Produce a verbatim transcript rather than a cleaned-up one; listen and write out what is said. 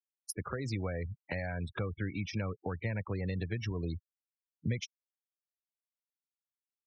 the crazy way and go through each note organically and individually, make